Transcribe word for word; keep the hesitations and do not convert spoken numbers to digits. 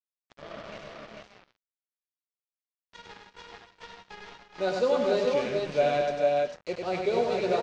Now, someone mentioned that, that if I go into the